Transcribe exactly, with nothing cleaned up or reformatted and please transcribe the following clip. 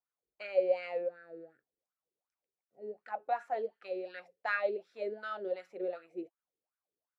capaz el que lo está eligiendo no le sirve lo que hiciste.